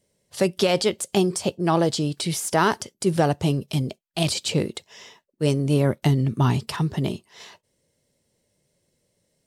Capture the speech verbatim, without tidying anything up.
for gadgets and technology to start developing an attitude when they're in my company.